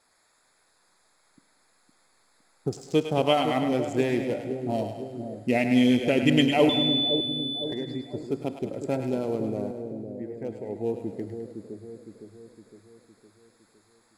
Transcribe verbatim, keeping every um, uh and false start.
قصتها بقى عاملة ازاي بقى؟ اه يعني تقديم من اول الحاجات دي قصتها بتبقى سهلة ولا بيبقى فيها صعوبات وكده؟